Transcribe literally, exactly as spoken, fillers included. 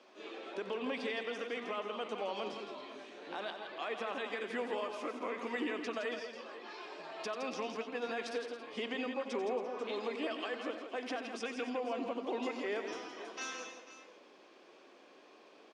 The Bull McCabe is the big problem at the moment. And I thought I'd get a few votes for coming here tonight. Donald Trump would be the next. He'd be number two, the Bull McCabe. I, I can't say number one for the Bull McCabe.